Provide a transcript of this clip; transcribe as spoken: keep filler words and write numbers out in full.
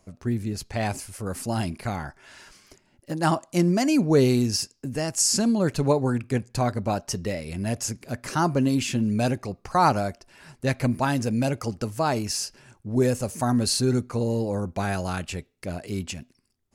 a previous path for a flying car. Now, in many ways, that's similar to what we're going to talk about today, and that's a combination medical product that combines a medical device with a pharmaceutical or biologic uh, agent.